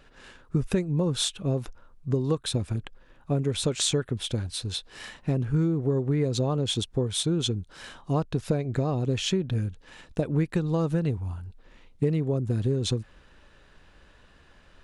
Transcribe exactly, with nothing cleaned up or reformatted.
who think most of the looks of it under such circumstances, and who, were we as honest as poor Susan, ought to thank God as she did, that we can love anyone, anyone that is of